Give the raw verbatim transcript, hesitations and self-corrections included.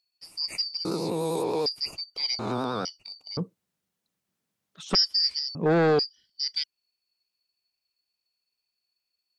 O